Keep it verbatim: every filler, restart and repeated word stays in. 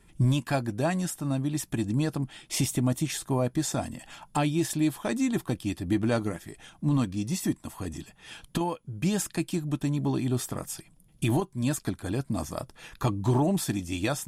никогда не становились предметом систематического описания, а если и входили в какие-то библиографии, многие действительно входили, то без каких бы то ни было иллюстраций. И вот несколько лет назад, как гром среди ясного